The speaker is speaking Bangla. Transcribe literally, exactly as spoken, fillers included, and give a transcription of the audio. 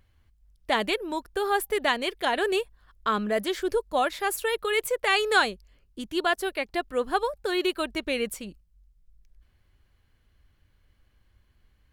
তাদের মুক্তহস্তে দানের কারণে আমরা যে শুধু কর সাশ্রয় করেছি তাই নয়, ইতিবাচক একটা প্রভাবও তৈরি করতে পেরেছি!